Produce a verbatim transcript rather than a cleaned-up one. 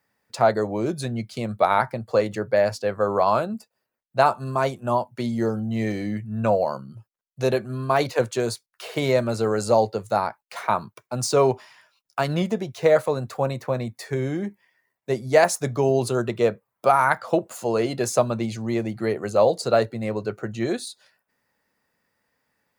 Tiger Woods and you came back and played your best ever round, that might not be your new norm. That it might have just came as a result of that camp. And so I need to be careful in twenty twenty-two that, yes, the goals are to get back, hopefully, to some of these really great results that I've been able to produce.